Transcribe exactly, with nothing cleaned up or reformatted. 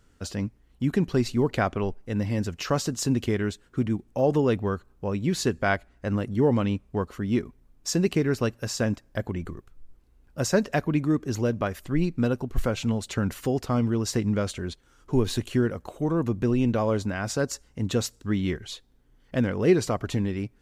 investing, you can place your capital in the hands of trusted syndicators who do all the legwork while you sit back and let your money work for you. Syndicators like Ascent Equity Group. Ascent Equity Group is led by three medical professionals turned full-time real estate investors who have secured a quarter of a billion dollars in assets in just three years. And their latest opportunity,